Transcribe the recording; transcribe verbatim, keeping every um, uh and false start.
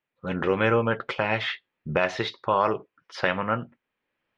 When Romero met Clash bassist Paul Simonon.